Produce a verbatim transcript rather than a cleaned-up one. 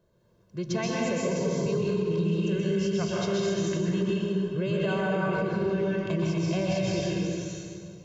The Chinese assist built military structures including radar, equipment, and airstrips.